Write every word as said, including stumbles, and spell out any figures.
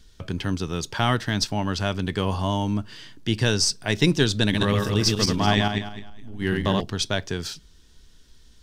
in terms of those power transformers having to go home, because I think there's been a growth, at least from my weird perspective,